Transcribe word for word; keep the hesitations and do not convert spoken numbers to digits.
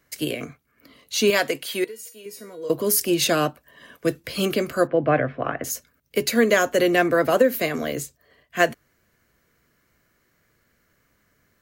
skiing. She had the cutest skis from a local ski shop with pink and purple butterflies. It turned out that a number of other families had